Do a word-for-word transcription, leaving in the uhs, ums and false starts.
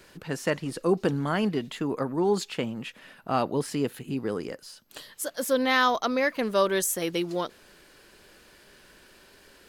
has said he's open-minded to a rules change. Uh, we'll see if he really is. So, so now American voters say they want